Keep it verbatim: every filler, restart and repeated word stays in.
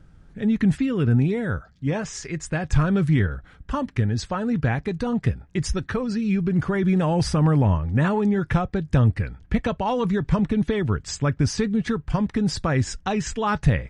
And you can feel it in the air. Yes, it's that time of year. Pumpkin is finally back at Dunkin'. It's the cozy you've been craving all summer long, now in your cup at Dunkin'. Pick up all of your pumpkin favorites, like the signature pumpkin spice iced latte,